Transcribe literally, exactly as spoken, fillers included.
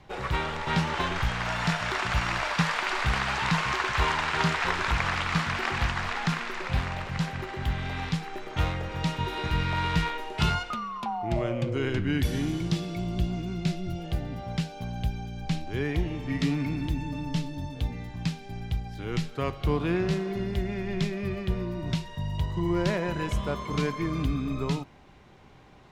When they begin, they begin Certatore que está previendo